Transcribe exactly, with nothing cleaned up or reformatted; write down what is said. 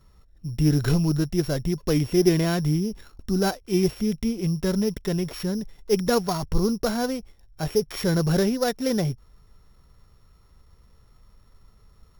दीर्घ मुदतीसाठी पैसे देण्याआधी तुला ए.सी.टी. इंटरनेट कनेक्शन एकदा वापरून पहावे असे क्षणभरही वाटले नाहीत.